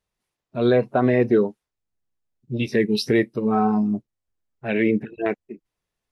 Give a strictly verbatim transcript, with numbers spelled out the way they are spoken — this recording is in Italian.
Allerta meteo, lì sei costretto a, a rintanarti.